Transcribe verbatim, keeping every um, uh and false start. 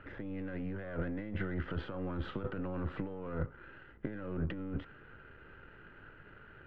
You know, you have an injury for someone slipping on the floor, you know, dudes